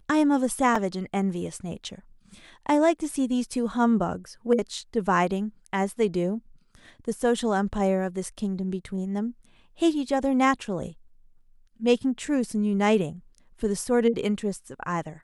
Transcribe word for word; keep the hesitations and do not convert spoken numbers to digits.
I am of a savage and envious nature. I like to see these two humbugs, which, dividing, as they do, the social empire of this kingdom between them, hate each other naturally, making truce and uniting for the sordid interests of either.